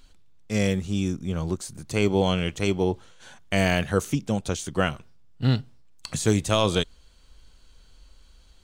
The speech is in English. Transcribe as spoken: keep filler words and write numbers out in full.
and he, you know, looks at the table on her table, and her feet don't touch the ground. Mm. So he tells her,